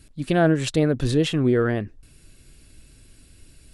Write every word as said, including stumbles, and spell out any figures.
You cannot understand the position we are in.